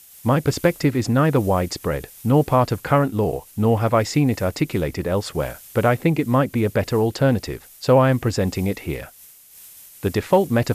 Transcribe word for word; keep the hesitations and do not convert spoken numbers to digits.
My perspective is neither widespread, nor part of current law, nor have I seen it articulated elsewhere, but I think it might be a better alternative, so I am presenting it here. The default meta